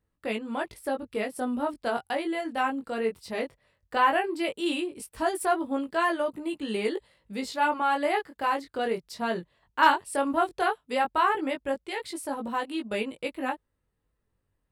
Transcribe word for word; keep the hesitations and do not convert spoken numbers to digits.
लोकनि मठसभकेँ सम्भवतः एहि लेल दान करैत छथि कारण जे ई स्थलसब हुनकालोकनिक लेल विश्रामालयक काज करैत छल आ सम्भवतः व्यापारमे प्रत्यक्ष सहभागी बनि एकरा